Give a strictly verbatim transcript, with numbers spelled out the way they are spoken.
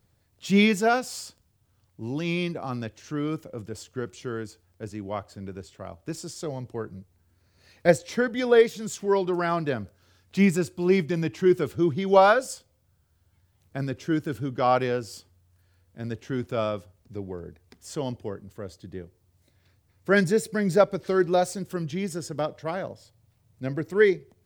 Jesus leaned on the truth of the Scriptures as he walks into this trial. This is so important. As tribulation swirled around him, Jesus believed in the truth of who he was, and the truth of who God is, and the truth of the Word. It's so important for us to do. Friends, this brings up a third lesson from Jesus about trials. Number three,